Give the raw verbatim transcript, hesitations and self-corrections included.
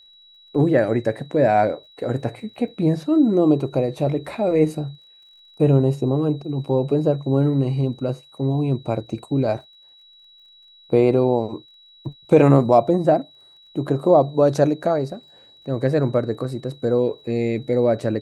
Uy, ahorita que pueda, que ahorita que, que pienso, no me tocaría echarle cabeza, pero en este momento no puedo pensar como en un ejemplo así como bien particular, pero, pero no voy a pensar, yo creo que voy a, voy a echarle cabeza, tengo que hacer un par de cositas, pero, eh, pero voy a echarle